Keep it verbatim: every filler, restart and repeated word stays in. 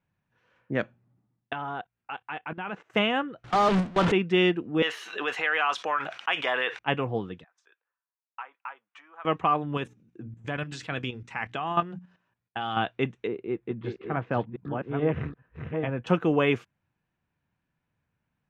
Yep. Uh, I, I'm not a fan of what they did with with Harry Osborn. I get it. I don't hold it against it. I, I do have a problem with Venom just kind of being tacked on. Uh, it it it just kind of felt, what? And it took away.